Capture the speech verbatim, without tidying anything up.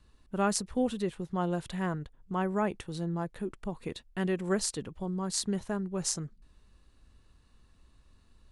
but I supported it with my left hand. My right was in my coat pocket, and it rested upon my Smith and Wesson.